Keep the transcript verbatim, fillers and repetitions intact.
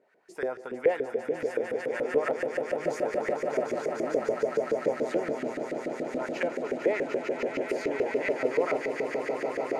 Questo è alto livello, allora a un certo livello, allora